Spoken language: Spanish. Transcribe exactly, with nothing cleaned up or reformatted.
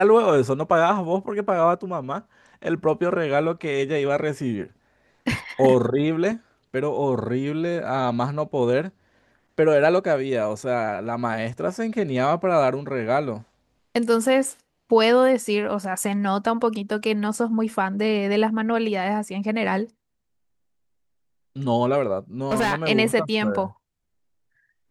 luego de eso, no pagabas vos porque pagaba tu mamá el propio regalo que ella iba a recibir. Horrible, pero horrible a más no poder, pero era lo que había, o sea, la maestra se ingeniaba para dar un regalo. Entonces, puedo decir, o sea, se nota un poquito que no sos muy fan de, de las manualidades así en general. No, la verdad, O no, no sea, me en ese gusta, pues. tiempo.